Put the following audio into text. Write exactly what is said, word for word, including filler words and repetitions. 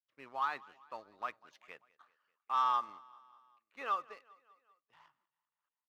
I mean, why I just don't like this kid. Um, you know, they,